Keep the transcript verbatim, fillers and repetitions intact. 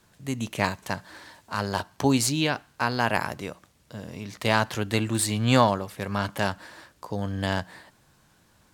dedicata alla poesia alla radio, eh, il Teatro dell'Usignolo, firmata con